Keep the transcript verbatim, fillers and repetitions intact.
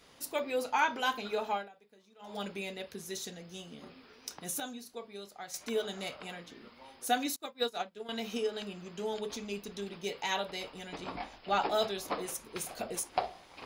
Scorpios are blocking your heart out because you don't want to be in that position again. And some of you Scorpios are still in that energy. Some of you Scorpios are doing the healing and you're doing what you need to do to get out of that energy, while others is, is, is